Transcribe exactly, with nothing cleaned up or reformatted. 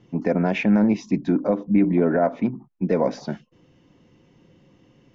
International Institute of Bibliography de Boston.